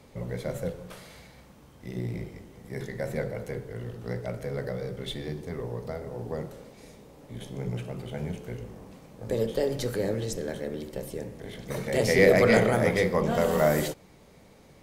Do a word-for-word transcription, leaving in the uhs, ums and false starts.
lo que sé hacer. Y, y dije que hacía el cartel, pero de cartel acabé de presidente, luego tal, luego bueno, y estuve unos cuantos años, pero... Pero te ha dicho que hables de la rehabilitación. Pues, te has ido por las ramas. Hay que contar la historia.